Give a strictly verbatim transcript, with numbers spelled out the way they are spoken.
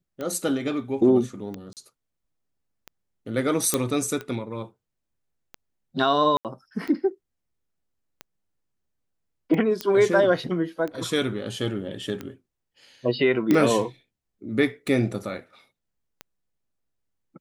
يا اسطى اللي جاب الجول في قول. برشلونة يا اسطى، اللي جاله السرطان ست مرات. اه. كان اسمه ايه طيب؟ اشيربي عشان مش فاكره. اشيربي اشيربي اشيربي. اشيربي اه. ماشي. بيك انت طيب.